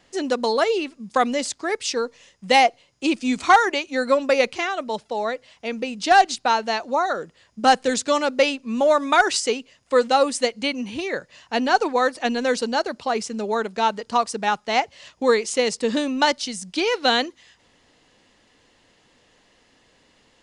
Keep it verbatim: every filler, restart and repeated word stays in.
reason to believe from this scripture that if you've heard it, you're going to be accountable for it and be judged by that word. But there's going to be more mercy for those that didn't hear. In other words, and then there's another place in the Word of God that talks about that, where it says, to whom much is given,